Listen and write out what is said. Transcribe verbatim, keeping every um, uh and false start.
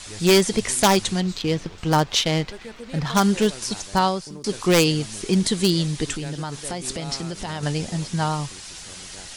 Years of excitement, years of bloodshed, and hundreds of thousands of graves intervene between the months I spent in the family and now.